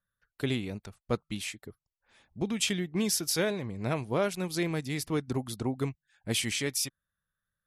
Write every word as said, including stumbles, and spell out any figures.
клиентов, подписчиков. Будучи людьми социальными, нам важно взаимодействовать друг с другом, ощущать себя